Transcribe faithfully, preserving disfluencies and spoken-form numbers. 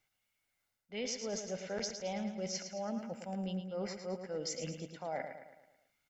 This was the first band with Horn performing both vocals and guitar.